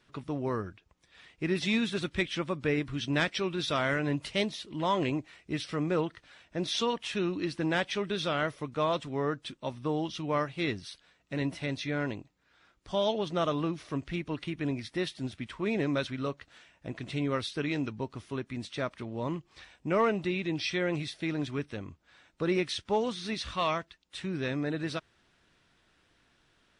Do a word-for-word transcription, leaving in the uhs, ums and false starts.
of the Word. It is used as a picture of a babe whose natural desire and intense longing is for milk, and so too is the natural desire for God's Word to, of those who are His, an intense yearning. Paul was not aloof from people keeping his distance between him as we look and continue our study in the book of Philippians chapter one, nor indeed in sharing his feelings with them. But he exposes his heart to them, and it is